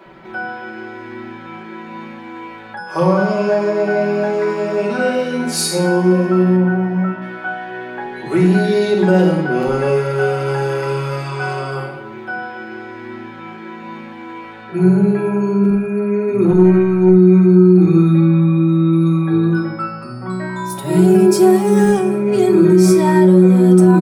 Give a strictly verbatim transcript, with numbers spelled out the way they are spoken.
Heart and soul, remember, ooh, stranger in the shadow, the